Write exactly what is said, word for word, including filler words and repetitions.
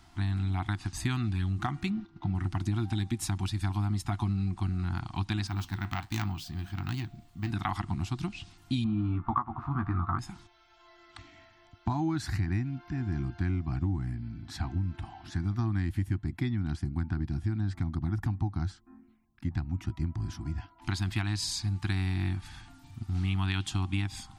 en la recepción de un camping. Como repartidor de Telepizza, pues hice algo de amistad con, con uh, hoteles a los que repartíamos y me dijeron, oye, vente a trabajar con nosotros. Y poco a poco fui metiendo cabeza. Pau es gerente del Hotel Barú en Sagunto. Se trata de un edificio pequeño, unas cincuenta habitaciones, que aunque parezcan pocas, quita mucho tiempo de su vida. Presenciales entre mínimo de ocho o diez